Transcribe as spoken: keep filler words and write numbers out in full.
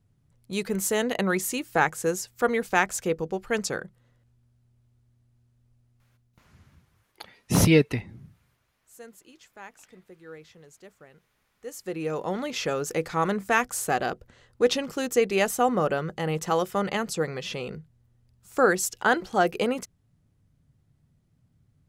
You can send and receive faxes from your fax-capable printer. Siete. Since each fax configuration is different, this video only shows a common fax setup, which includes a D S L modem and a telephone answering machine. First, unplug any